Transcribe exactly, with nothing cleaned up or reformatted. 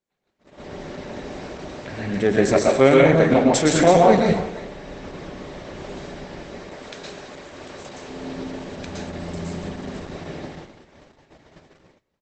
And do these up firmly, but not too tightly.